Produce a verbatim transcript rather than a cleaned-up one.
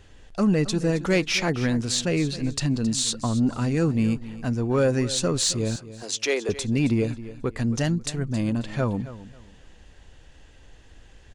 Only to their great chagrin the slaves in attendance on Ione and the worthy Sosia, as jailer to Nydia, were condemned to remain at home.